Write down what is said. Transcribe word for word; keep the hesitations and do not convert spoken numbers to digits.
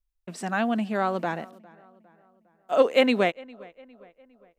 And I want to hear all about it. Oh, anyway. Anyway, anyway, anyway.